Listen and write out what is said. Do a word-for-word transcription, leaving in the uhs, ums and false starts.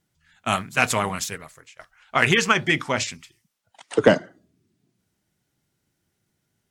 Um, that's all I want to say about Fred Schauer. All right, here's my big question to you. Okay.